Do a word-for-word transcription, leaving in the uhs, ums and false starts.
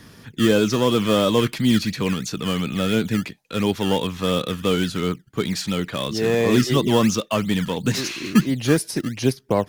Yeah, there's a lot of uh, a lot of community tournaments at the moment, and I don't think an awful lot of uh, of those are putting snow cards. Yeah, in. Or at least it, not the ones that I've been involved in. it, it just it just part